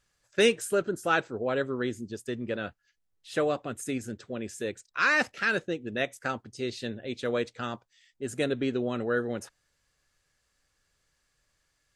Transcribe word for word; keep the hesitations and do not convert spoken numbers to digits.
think Slip and Slide, for whatever reason, just didn't gonna show up on season twenty-six. I kind of think the next competition, H O H comp, is going to be the one where everyone's